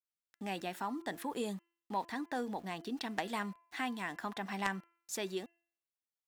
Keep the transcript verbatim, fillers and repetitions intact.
Ngày giải phóng tỉnh Phú Yên, một tháng tư một nghìn chín trăm bảy mươi lăm đến hai nghìn không trăm hai mươi lăm sẽ diễn